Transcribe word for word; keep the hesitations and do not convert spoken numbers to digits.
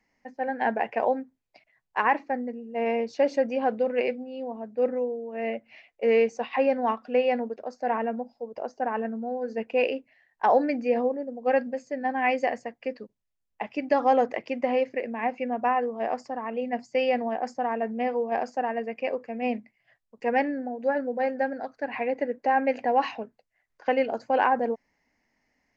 مثلًا أبقى كأم عارفة إن ال الشاشة دي هتضر ابني وهتضره آآ صحيًا وعقليًا وبتأثّر على مُخّه وبتأثّر على نموّه الذكائي، أقوم مدياه له لمجرد بس إن أنا عايزة أسكّته. أكيد ده غلط، أكيد ده هيفرق معاه فيما بعد وهيأثّر عليه نفسيًا وهيأثّر على دماغه وهيأثّر على ذكائه كمان. وكمان موضوع الموبايل ده من أكتر الحاجات اللي بتعمل توحُّد، تخلّي الأطفال قاعدة لو